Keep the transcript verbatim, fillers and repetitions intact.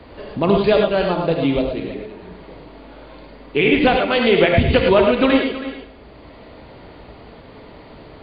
මිනිස්යාට නම් දැන් ජීවත් වෙන්නේ. ඒ නිසා තමයි මේ වැටිච්ච ගුවන් විදුලි